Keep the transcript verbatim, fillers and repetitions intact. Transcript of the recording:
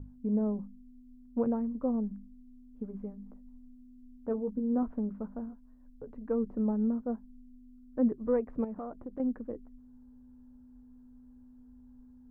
You know, when I am gone, he resumed, there will be nothing for her but to go to my mother, and it breaks my heart to think of it.